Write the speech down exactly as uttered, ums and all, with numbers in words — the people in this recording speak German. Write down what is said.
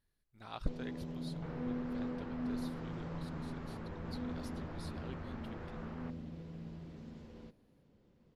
Nach der Explosion wurden weitere Testflüge ausgesetzt, um zuerst die bisherigen entwickeln.